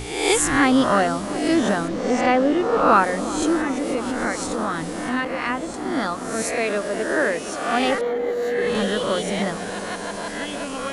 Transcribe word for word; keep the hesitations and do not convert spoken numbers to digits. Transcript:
Tiny oil. Food zone is diluted with water two hundred fifty parts to one and either added to the milk or sprayed over the curds. one eighth one hundred quarts of milk.